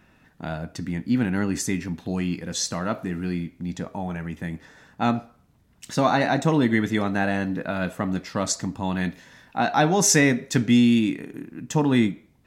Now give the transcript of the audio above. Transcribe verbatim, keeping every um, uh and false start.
uh, to be an, even an early stage employee at a startup. They really need to own everything. Um, so I, I totally agree with you on that end uh, from the trust component. I, I will say, to be totally